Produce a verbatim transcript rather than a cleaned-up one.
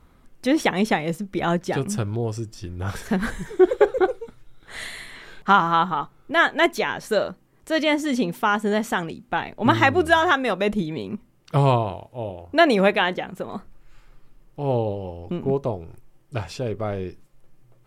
就是想一想也是不要讲，就沉默是金啊。好好好，那那假设这件事情发生在上礼拜，我们还不知道他没有被提名。嗯、哦哦，那你会跟他讲什么？哦，郭董，那、嗯啊、下礼拜